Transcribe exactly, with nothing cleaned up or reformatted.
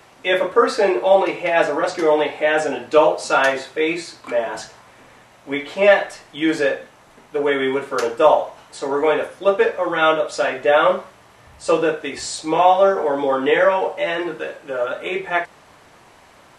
If a person only has, a rescuer only has an adult-sized face mask, we can't use it the way we would for an adult. So we're going to flip it around upside down so that the smaller or more narrow end, the, the apex